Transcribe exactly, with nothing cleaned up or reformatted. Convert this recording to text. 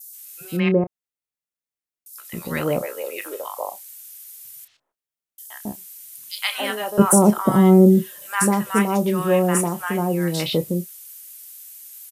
something really, really beautiful. Yeah. Any other thoughts on maximizing joy and maximizing your efficiency?